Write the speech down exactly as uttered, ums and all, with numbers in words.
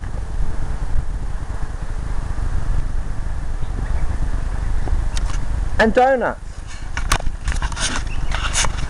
And donuts.